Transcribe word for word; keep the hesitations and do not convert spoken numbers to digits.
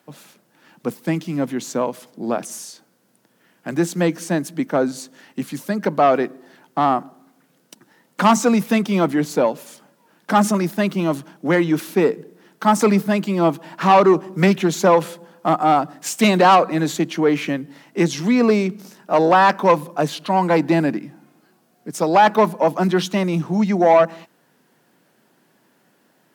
but thinking of yourself less. And this makes sense because if you think about it, uh, constantly thinking of yourself, constantly thinking of where you fit, constantly thinking of how to make yourself uh, uh, stand out in a situation is really a lack of a strong identity. It's a lack of, of understanding who you are.